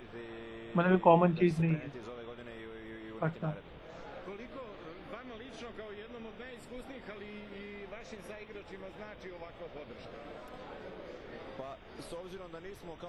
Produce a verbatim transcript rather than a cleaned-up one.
मैंने भी कॉमन चीज नहीं है। अच्छा koliko vama lično kao jednom od najiskusnijih, ali i vašim saigračima znači ovakva podrška? Pa s obzirom da nismo kao